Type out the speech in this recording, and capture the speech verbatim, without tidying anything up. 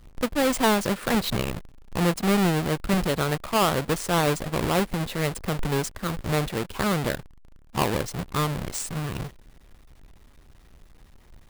The place has a French name, and its menus are printed on a card the size of a life insurance company's complimentary calendar. Always an ominous sign.